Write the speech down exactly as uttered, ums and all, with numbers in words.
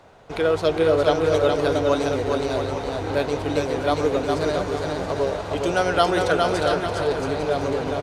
केटाहरु survey अब राम्रो राम्रो बलिङ बलिङ ब्याटिङ फिल्डिङ राम्रो गर्छ अब यो टुर्नामेन्ट राम्रो स्टार्ट राम्रो स्टार्ट भोलि पनि राम्रो